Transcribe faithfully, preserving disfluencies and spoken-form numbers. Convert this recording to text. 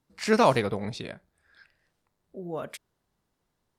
知道这个东西？我